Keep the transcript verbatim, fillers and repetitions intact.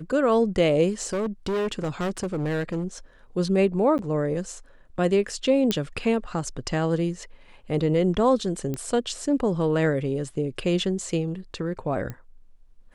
The good old day, so dear to the hearts of Americans, was made more glorious by the exchange of camp hospitalities and an indulgence in such simple hilarity as the occasion seemed to require.